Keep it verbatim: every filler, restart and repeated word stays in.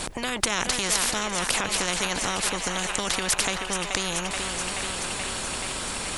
No doubt he is far more calculating and artful than I thought he was capable of being.